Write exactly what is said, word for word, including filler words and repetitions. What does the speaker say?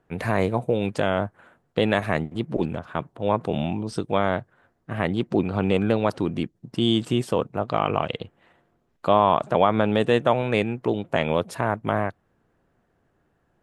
ารไทยก็คงจะเป็นอาหารญี่ปุ่นนะครับเพราะว่าผมรู้สึกว่าอาหารญี่ปุ่นเขาเน้นเรื่องวัตถุดิบที่ที่สดแล้วก็อร่อยก็แต่ว่ามันไม่ได้ต้องเน้นปรุงแต่งรสชาติมาก